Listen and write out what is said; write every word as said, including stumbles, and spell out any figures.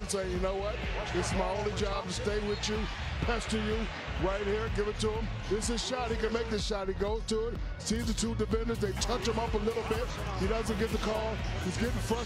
Say, you know what? This is my only job to stay with you, pester you, right here, give it to him. This is a shot. He can make this shot. He goes to it, sees the two defenders. They touch him up a little bit. He doesn't get the call. He's getting frustrated.